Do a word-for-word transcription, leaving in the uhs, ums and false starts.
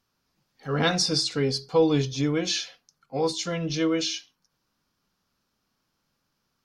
Her ancestry is Polish Jewish, Austrian Jewish.